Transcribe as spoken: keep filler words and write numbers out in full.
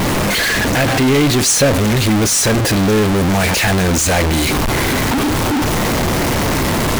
At the age of seven, he was sent to live with Maikano Zagi.